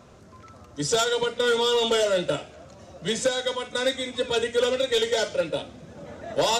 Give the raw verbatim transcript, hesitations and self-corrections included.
విశాఖపట్నం విమానం పోయాడంట, విశాఖపట్నానికి ఇంచి పది కిలోమీటర్కి హెలికాప్టర్ అంట.